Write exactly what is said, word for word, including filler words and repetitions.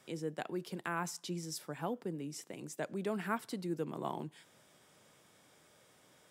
is it that we can ask Jesus for help in these things, that we don't have to do them alone.